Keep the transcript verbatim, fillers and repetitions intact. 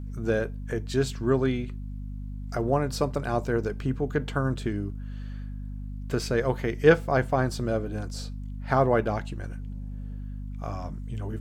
that it just really, I wanted something out there that people could turn to to say, okay, if I find some evidence, how do I document it? Um, you know, we've